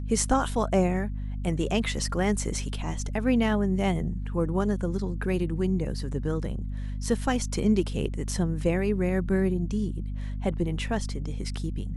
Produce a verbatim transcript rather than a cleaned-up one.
His thoughtful air and the anxious glances he cast every now and then toward one of the little grated windows of the building sufficed to indicate that some very rare bird indeed had been entrusted to his keeping.